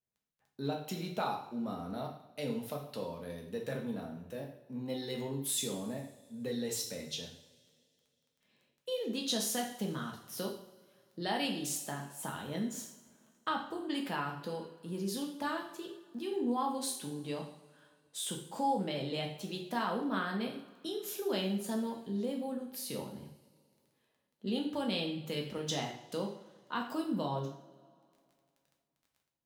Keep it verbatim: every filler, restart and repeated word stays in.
L'attività umana è un fattore determinante nell'evoluzione delle specie. Il diciassette marzo la rivista Science ha pubblicato i risultati di un nuovo studio su come le attività umane influenzano l'evoluzione. L'imponente progetto ha coinvolto